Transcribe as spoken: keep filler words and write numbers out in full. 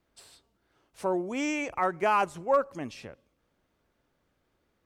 For we are God's workmanship.